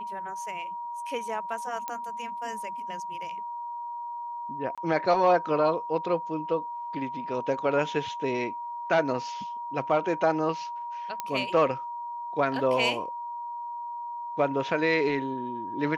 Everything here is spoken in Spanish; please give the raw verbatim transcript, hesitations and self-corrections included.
Yo no sé, es que ya ha pasado tanto tiempo desde que las miré. Ya, me acabo de acordar otro punto crítico. ¿Te acuerdas este Thanos? La parte de Thanos Ok, con Thor. ok. Cuando, cuando sale el. Le